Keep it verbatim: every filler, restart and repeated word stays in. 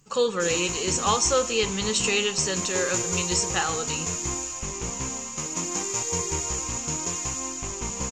Kolvereid is also the administrative center of the municipality.